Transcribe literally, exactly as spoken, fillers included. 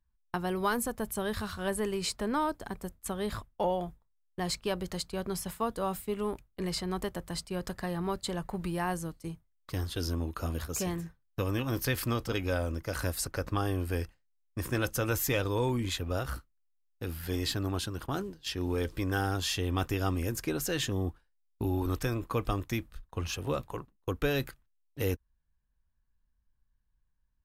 אבל once אתה צריך אחרי זה להשתנות, אתה צריך או להשקיע בתשתיות נוספות, או אפילו לשנות את התשתיות הקיימות של הקובייה הזאת. כן, שזה מורכב יחסית. כן. טוב, אני, אני רוצה לפנות רגע, ניקח הפסקת מים, ונפנה לצד ה-סי אר או שבך, ויש לנו משהו נחמד, שהוא פינה שמתי רמי אדסקיל עושה, שהוא הוא נותן כל פעם טיפ, כל שבוע, כל, כל פרק,